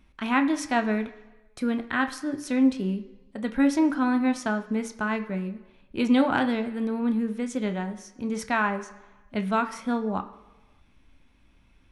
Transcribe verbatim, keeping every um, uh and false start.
I have discovered to an absolute certainty that the person calling herself Miss Bygrave is no other than the woman who visited us in disguise at Vauxhall Walk.